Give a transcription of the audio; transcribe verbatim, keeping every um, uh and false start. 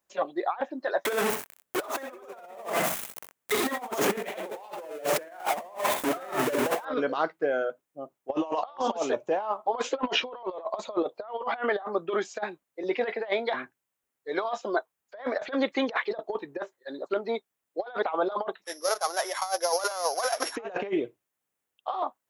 تمضي. عارف انت الافلام اللي معاك ولا رقصه ولا بتاع ممثله مشهوره ولا رقصه ولا بتاع، وروح اعمل يا عم الدور السهل اللي كده كده هينجح، اللي هو اصلا فاهم. الافلام دي بتنجح كده بقوه الدفع، يعني الافلام دي ولا بتعمل لها ماركتنج ولا بتعمل لها اي حاجه ولا ولا استهلاكيه. اه